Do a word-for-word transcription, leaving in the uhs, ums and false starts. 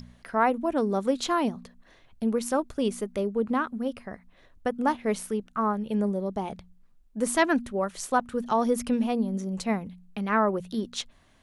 cried, "What a lovely child!" and were so pleased that they would not wake her, but let her sleep on in the little bed. The seventh dwarf slept with all his companions in turn, an hour with each.